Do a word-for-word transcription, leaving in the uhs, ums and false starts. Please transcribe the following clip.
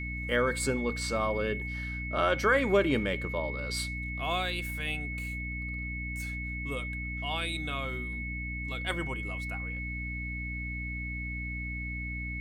Eriksson looks solid. Uh, Dre, what do you make of all this? I think... Look, I know... Like, everybody loves Dario.